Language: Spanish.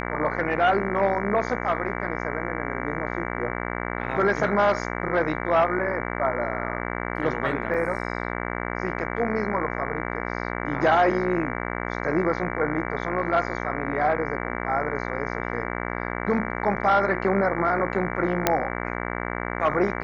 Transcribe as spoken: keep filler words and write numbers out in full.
por lo general no, no se fabrican y se venden en el mismo sitio. Ah, suele okay. ser más redituable para que los panteros. Sí, que tú mismo lo fabriques. Y ya ahí, pues te digo, es un pueblito, son los lazos familiares de compadres o eso, que, que un compadre, que un hermano, que un primo fabrique